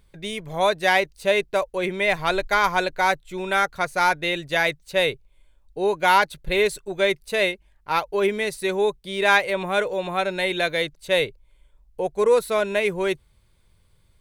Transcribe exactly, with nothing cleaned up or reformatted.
यदि भऽ जाइत छै तऽ ओहिमे हल्का हल्का चूना खसा देल जाइत छै, ओ गाछ फ्रेश उगैत छै आ ओहिमे सेहो कीड़ा एम्हर ओम्हर नहि लगैत छै, ओकरो सँ नहि होइत